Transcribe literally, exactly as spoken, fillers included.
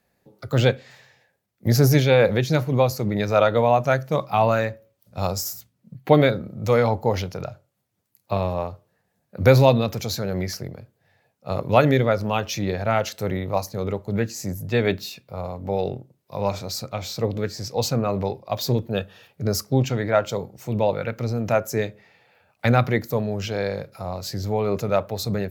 Akože, myslím si, že väčšina futbalistov by nezareagovala takto, ale uh, poďme do jeho kože teda. Uh, bez hľadu na to, čo si o ňom myslíme. Uh, Vladimír Vajc mladší je hráč, ktorý vlastne od roku dvetisícdeväť uh, bol až, až z roku dvetisícosemnásť bol absolútne jeden z kľúčových hráčov futbalovej reprezentácie. Aj napriek tomu, že uh, si zvolil teda pôsobenie